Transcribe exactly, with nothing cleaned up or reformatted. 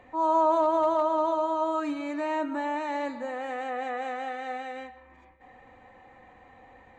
Oy ile mele